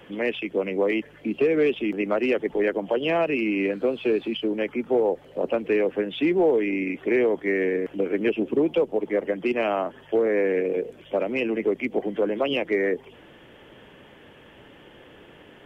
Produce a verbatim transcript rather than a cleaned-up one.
Messi con Higuaín y Tevez y Di María que podía acompañar, y entonces hizo un equipo bastante ofensivo y creo que le rindió su fruto, porque Argentina fue para mí el único equipo junto a Alemania que